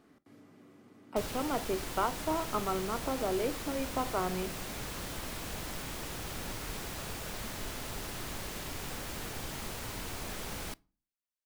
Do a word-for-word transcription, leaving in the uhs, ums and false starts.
Això mateix passa amb el mapa de l'Eix Mediterrani.